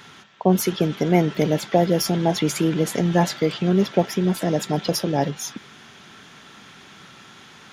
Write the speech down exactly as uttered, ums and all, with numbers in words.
Consiguientemente, las playas son más visibles en las regiones próximas a las manchas solares.